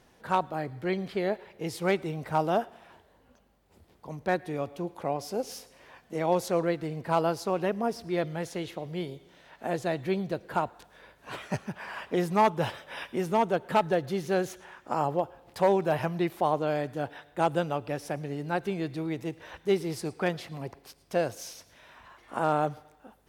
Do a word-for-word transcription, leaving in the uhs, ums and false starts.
cup I bring here is red in color compared to your two crosses. They're also red in color, so there must be a message for me as I drink the cup. It's not the, it's not the cup that Jesus uh, told the Heavenly Father at the Garden of Gethsemane. Nothing to do with it. This is to quench my thirst. Uh,